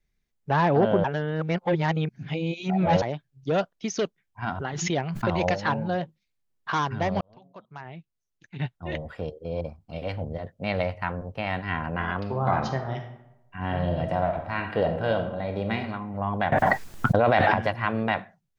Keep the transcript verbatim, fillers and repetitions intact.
ได้โอ้คุณเออเมนโอยานี่ให้มาใส่เยอะที่สุดฮะหลายเสียงเป็เอานเอกฉันท์เลยผ่านได้หมดทุกกฎหมายโอเคเอ้ผมจะเนี่ยเลยทำแก้ปัญหาน้ำน้ำท่วก่อนมใช่ไหมเออเอออาจจะแบบสร้างเขื่อนเพิ่มอะไรดีไหมลองลองแบบแล้วก็แบบอาจจะทำแบบ